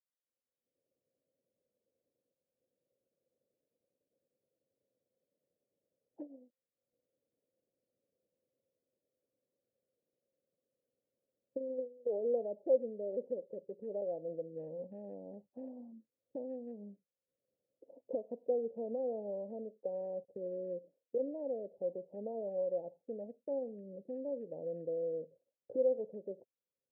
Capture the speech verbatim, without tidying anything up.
음 원래 맞춰진 대로 그렇게 또 돌아가는군요. 아. 아. 저 갑자기 전화 영어 하니까 그 옛날에 저도 전화 영어를 아침에 했던 생각이 나는데 그러고 되게